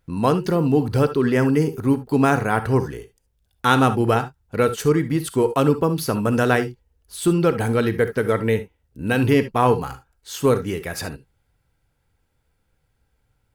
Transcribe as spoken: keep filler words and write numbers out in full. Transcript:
मन्त्रमुग्ध तुल्याउने रूपकुमार राठोडले आमाबुबा र छोरीबिचको अनुपम सम्बन्धलाई सुन्दर ढङ्गले व्यक्त गर्ने नन्हे पावमा स्वर दिएका छन्।